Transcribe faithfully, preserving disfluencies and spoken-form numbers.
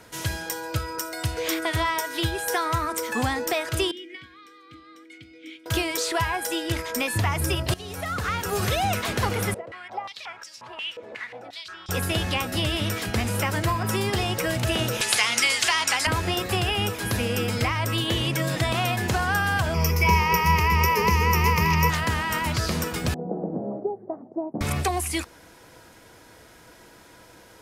Ravissante ou impertinente, que choisir, n'est-ce pas, c'est évident à mourir. Tant que ce soit de la tête, et c'est gagné, même si ça remonte sur les côtés, ça ne va pas l'embêter, c'est la vie de Rainbow Dash. Ton sur